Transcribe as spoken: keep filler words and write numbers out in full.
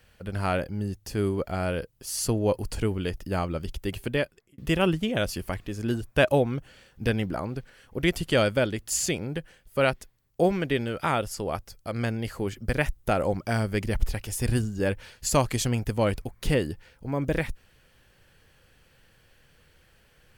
den här MeToo är så otroligt jävla viktig. För det, det raljeras ju faktiskt lite om den ibland. Och det tycker jag är väldigt synd. För att om det nu är så att människor berättar om övergrepp, trakasserier, saker som inte varit okej. Och man berättar